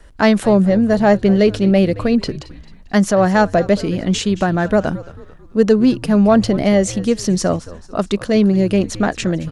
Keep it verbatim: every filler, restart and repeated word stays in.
I inform him that I have been lately made acquainted, and so I have by Betty, and she by my brother, with the weak and wanton airs he gives himself of declaiming against matrimony.